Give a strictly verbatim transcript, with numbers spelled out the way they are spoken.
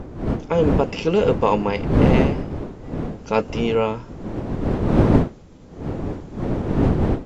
I am particular about my Air Karthira.